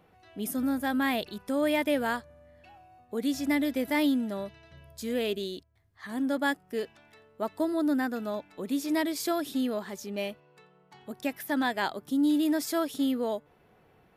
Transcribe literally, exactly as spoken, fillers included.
御園座前伊藤屋では、オリジナルデザインのジュエリー、ハンドバッグ、和小物などのオリジナル商品をはじめ、お客様がお気に入りの商品を